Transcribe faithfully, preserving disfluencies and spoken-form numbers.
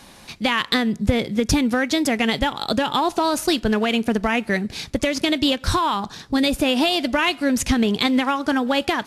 that um, the, the ten virgins are going to, they'll, they'll all fall asleep when they're waiting for the bridegroom. But there's going to be a call when they say, hey, the bridegroom's coming, and they're all going to wake up.